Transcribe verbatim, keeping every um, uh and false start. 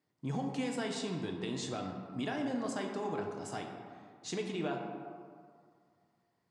日本経済新聞電子版未来面のサイトをご覧ください。締め切りは